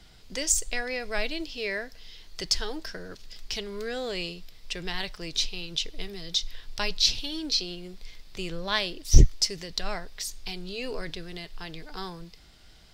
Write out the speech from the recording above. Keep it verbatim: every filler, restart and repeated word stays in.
This area right in here, the tone curve, can really dramatically change your image by changing the lights to the darks, and you are doing it on your own.